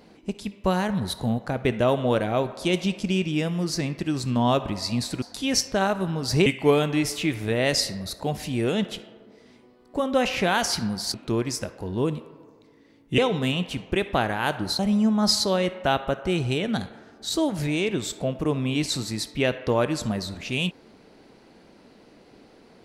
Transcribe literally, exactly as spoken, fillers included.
equiparmos com o cabedal moral que adquiriríamos entre os nobres instrumentos que estávamos e quando estivéssemos confiantes, quando achássemos os tutores da colônia, realmente preparados para em uma só etapa terrena solver os compromissos expiatórios mais urgentes.